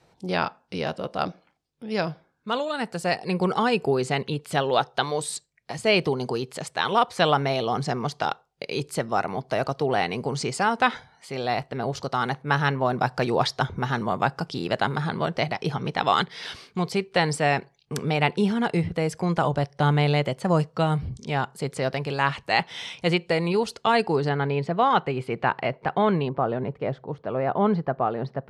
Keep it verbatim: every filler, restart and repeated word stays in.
Ja, ja tota, joo. Mä luulen, että se niin kuin aikuisen itseluottamus, se ei tule niin kuin itsestään. Lapsella meillä on semmoista itsevarmuutta, joka tulee niin kuin sisältä, silleen, että me uskotaan, että mähän voin vaikka juosta, mähän voin vaikka kiivetä, mähän voin tehdä ihan mitä vaan. Mutta sitten se meidän ihana yhteiskunta opettaa meille, että et sä voikaan, ja sitten se jotenkin lähtee. Ja sitten just aikuisena, niin se vaatii sitä, että on niin paljon niitä keskusteluja, on sitä paljon sitä